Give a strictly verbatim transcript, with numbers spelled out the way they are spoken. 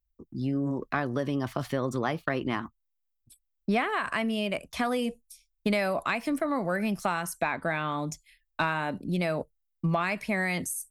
you are living a fulfilled life right now. Yeah. I mean, Kelly, you know, I come from a working class background. Um, you know, my parents